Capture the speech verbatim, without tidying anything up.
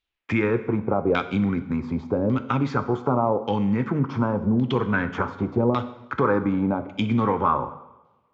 Tie pripravia imunitný systém, aby sa postaral o nefunkčné vnútorné časti tela, ktoré by inak ignoroval.